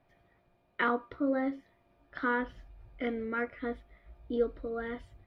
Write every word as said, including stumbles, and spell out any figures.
Apuleius, Cos, and Marcus Apuleius